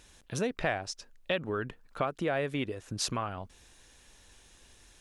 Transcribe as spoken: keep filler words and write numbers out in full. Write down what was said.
As they passed, Edward caught the eye of Edith and smiled.